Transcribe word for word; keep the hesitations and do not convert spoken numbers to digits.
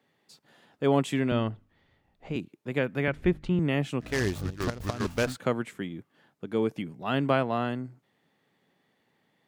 They want you to know, hey, they got they got fifteen national carriers, and they try to find the best coverage for you. They'll go with you line by line.